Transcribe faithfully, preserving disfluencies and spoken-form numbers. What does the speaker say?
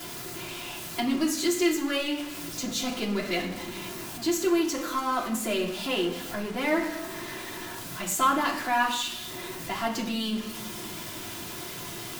And it was just his way to check in with him. Just a way to call out and say, hey, are you there? I saw that crash. That had to be